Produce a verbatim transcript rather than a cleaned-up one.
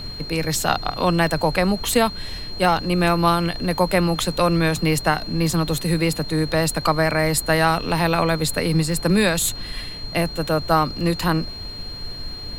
piirissä on näitä kokemuksia ja nimenomaan ne kokemukset on myös niistä niin sanotusti hyvistä tyypeistä, kavereista ja lähellä olevista ihmisistä myös. Että tota, nythän